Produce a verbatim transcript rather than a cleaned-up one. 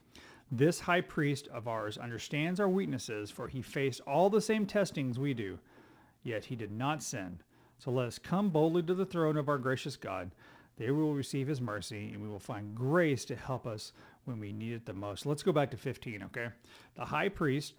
This high priest of ours understands our weaknesses, for he faced all the same testings we do, yet he did not sin. So let us come boldly to the throne of our gracious God. There we will receive his mercy, and we will find grace to help us when we need it the most. Let's go back to fifteen, okay? The high priest